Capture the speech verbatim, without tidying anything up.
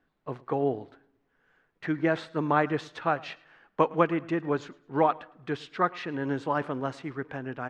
of gold. To, yes, the Midas touch, but what it did was wrought destruction in his life unless he repented. I